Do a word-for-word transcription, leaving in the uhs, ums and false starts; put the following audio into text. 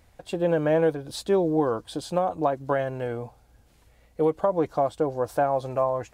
attach it in a manner that it still works. It's not like brand new. It would probably cost over a thousand dollars